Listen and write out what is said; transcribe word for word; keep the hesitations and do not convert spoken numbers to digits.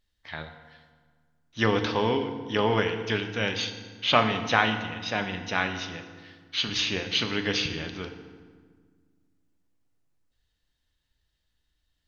开了，有头有尾，就是在上面加一点，下面加一些，是不是是不是个学字？